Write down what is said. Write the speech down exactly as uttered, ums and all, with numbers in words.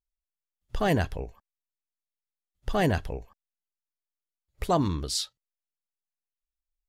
pineapple, pineapple. Plums,